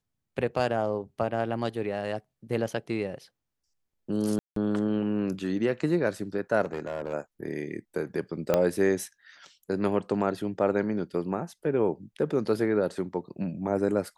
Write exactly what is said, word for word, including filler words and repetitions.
preparado para la mayoría de, ac- de las actividades? Mm, mm, yo diría que llegar siempre tarde, la verdad. Eh, de, de pronto a veces es mejor tomarse un par de minutos más, pero de pronto asegurarse un poco más de las